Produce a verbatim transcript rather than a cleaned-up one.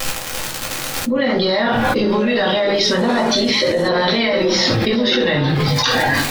Boulanger évolue d'un réalisme narratif dans un réalisme émotionnel.